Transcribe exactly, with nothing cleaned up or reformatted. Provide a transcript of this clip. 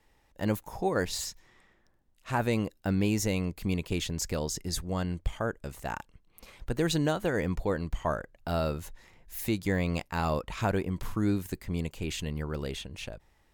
And of course, having amazing communication skills is one part of that. But there's another important part of figuring out how to improve the communication in your relationship.